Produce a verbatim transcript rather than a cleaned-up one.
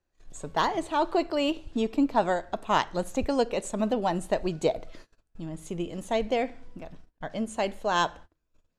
So that is how quickly you can cover a pot. Let's take a look at some of the ones that we did. You want to see the inside there? We got our inside flap,